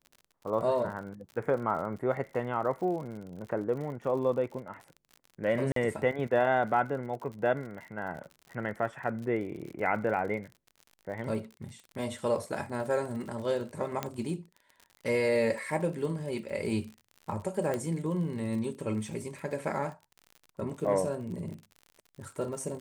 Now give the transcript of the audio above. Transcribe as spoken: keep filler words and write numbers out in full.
خلاص اه احنا هنتفق مع في واحد تاني اعرفه نكلمه ان شاء الله ده يكون احسن، لان خلاص اتفقنا. التاني ده بعد الموقف ده م- احنا احنا ما ينفعش حد ي- يعدل علينا، فاهم؟ طيب ماشي ماشي خلاص، لا احنا فعلا هن- هنغير التعامل مع واحد جديد. آه حابب لونها يبقى ايه؟ اعتقد عايزين لون نيوترال، مش عايزين حاجة فاقعة. فممكن اه مثلا آه، نختار مثلا